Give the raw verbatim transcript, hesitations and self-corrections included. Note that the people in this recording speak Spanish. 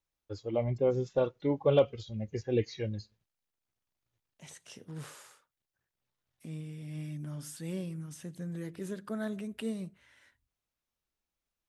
Pues solamente vas a estar tú con la persona que selecciones. Es que, uff, no sé, no sé, tendría que ser con alguien que,